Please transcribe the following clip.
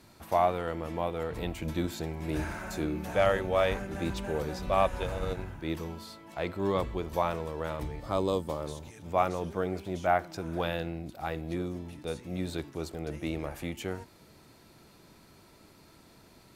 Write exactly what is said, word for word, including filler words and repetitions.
My father and my mother introducing me to Barry White, the Beach Boys, Bob Dylan, Beatles. I grew up with vinyl around me. I love vinyl. Vinyl brings me back to when I knew that music was going to be my future.